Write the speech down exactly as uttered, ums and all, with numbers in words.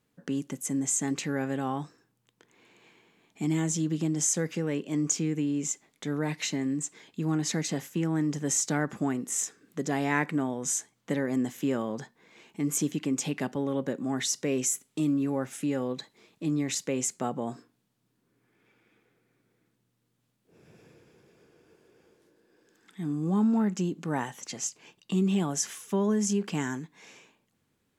beat that's in the center of it all. And as you begin to circulate into these directions, you want to start to feel into the star points, the diagonals that are in the field, and see if you can take up a little bit more space in your field, in your space bubble. And one more deep breath. Just inhale as full as you can.